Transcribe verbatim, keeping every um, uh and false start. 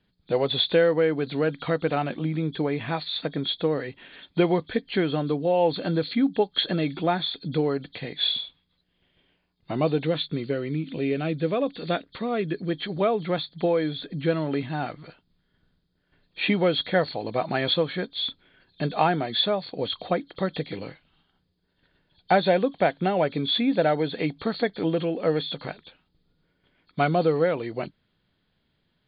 There was a stairway with red carpet on it leading to a half-second story. There were pictures on the walls and a few books in a glass-doored case. My mother dressed me very neatly, and I developed that pride which well-dressed boys generally have. She was careful about my associates, and I myself was quite particular. As I look back now, I can see that I was a perfect little aristocrat. My mother rarely went